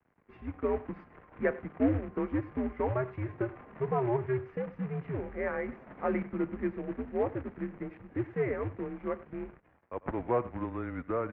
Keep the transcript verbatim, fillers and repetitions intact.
de Campos e aplicou multa ao gestor João Batista no valor de oitocentos e vinte e um reais. A leitura do resumo do voto é do presidente do T C E, Antônio Joaquim. Aprovado por unanimidade.